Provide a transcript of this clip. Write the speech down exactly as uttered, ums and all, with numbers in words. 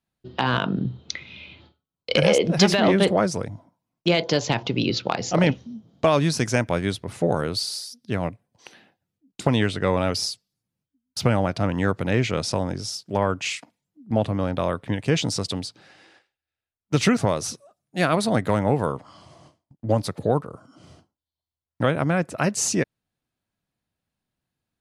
um, it has, it has develop to be used it. wisely. Yeah, it does have to be used wisely. I mean, but I'll use the example I've used before is, you know, twenty years ago when I was spending all my time in Europe and Asia selling these large multi-million dollar communication systems, the truth was, yeah, I was only going over once a quarter, right? I mean, I'd, I'd see